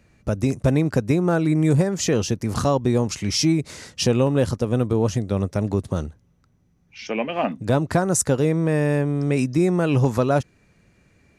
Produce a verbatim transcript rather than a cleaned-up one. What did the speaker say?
פנים קדימה לניו המפשר שתבחר ביום שלישי. שלום לכתבנו בוושינגטון, נתן גוטמן. שלום ערן. גם כאן הסקרים מעידים על הובלה